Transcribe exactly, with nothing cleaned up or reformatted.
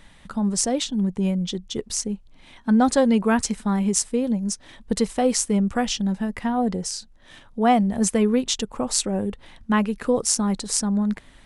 conversation with the injured gypsy, and not only gratify his feelings, but efface the impression of her cowardice. When, as they reached a crossroad, Maggie caught sight of someone